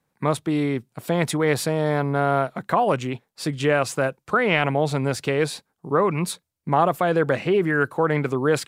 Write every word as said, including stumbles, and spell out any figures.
Must be a fancy way of saying uh, ecology suggests that prey animals, in this case rodents, modify their behavior according to the risk